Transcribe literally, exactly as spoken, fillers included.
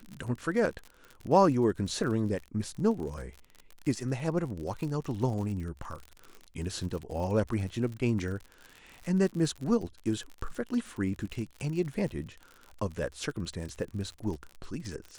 don't forget, while you are considering that Miss Milroy is in the habit of walking out alone in your park, innocent of all apprehension of danger, and that Miss Gwilt is perfectly free to take any advantage of that circumstance that Miss Gwilt pleases.